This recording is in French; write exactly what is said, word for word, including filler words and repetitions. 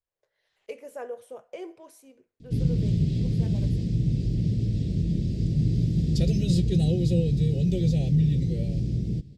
et que ça leur soit impossible de se lever pour faire la leçon. 자동 변속기 나오고서 이제 원덕에서 안 밀리는 거야.